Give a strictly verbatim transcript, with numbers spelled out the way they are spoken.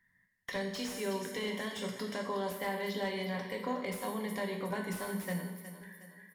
Trantsizio urteetan sortutako gazte abeslarien arteko ezagunetariko bat izan zen.